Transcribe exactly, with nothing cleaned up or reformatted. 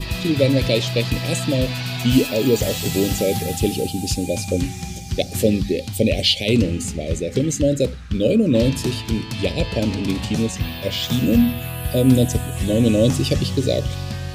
Die werden wir gleich sprechen. Erstmal, wie ihr es auch gewohnt seid, erzähle ich euch ein bisschen was von, ja, von, der, von der Erscheinungsweise. Der Film ist neunzehnhundertneunundneunzig in Japan in den Kinos erschienen. Ähm, neunzehnhundertneunundneunzig habe ich gesagt.